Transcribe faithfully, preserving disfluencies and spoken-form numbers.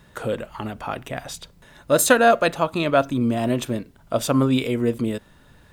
could on a podcast. Let's start out by talking about the management of some of the arrhythmias.